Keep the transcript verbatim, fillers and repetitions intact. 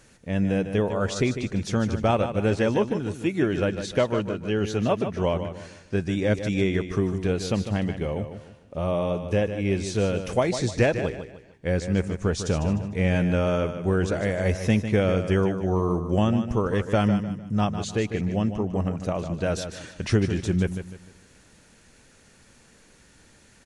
and that there are safety concerns about it. But as I look into the figures, I discovered that there's another drug that the F D A approved uh, some time ago uh, that is uh, twice as deadly as mifepristone, and uh, whereas I, I think uh, there were one per, if I'm not mistaken, one per one hundred thousand deaths attributed to mifepristone.